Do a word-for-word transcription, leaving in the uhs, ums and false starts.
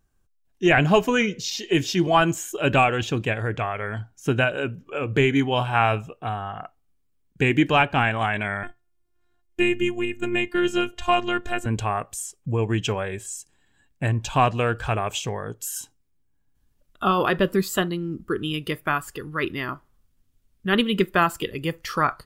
Yeah, and hopefully, she, if she wants a daughter, she'll get her daughter, so that a, a baby will have uh, baby black eyeliner. Baby Weave, the makers of toddler peasant tops, will rejoice, and toddler cutoff shorts. Oh, I bet they're sending Brittany a gift basket right now. Not even a gift basket, a gift truck.